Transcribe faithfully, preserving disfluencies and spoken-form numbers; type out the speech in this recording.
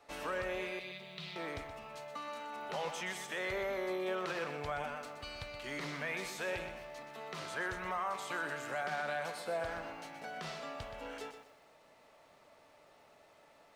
afraid. Won't you stay a little while, keep me safe, 'cause there's monsters right outside.